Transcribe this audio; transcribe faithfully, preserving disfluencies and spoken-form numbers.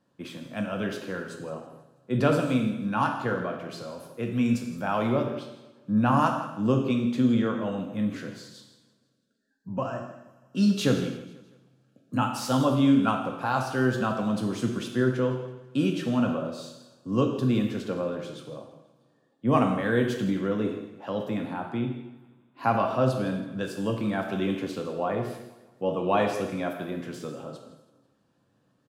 and others care as well. It doesn't mean not care about yourself. It means value others, not looking to your own interests. But each of you, not some of you, not the pastors, not the ones who are super spiritual, each one of us look to the interest of others as well. You want a marriage to be really healthy and happy? Have a husband that's looking after the interest of the wife, while the wife's looking after the interest of the husband.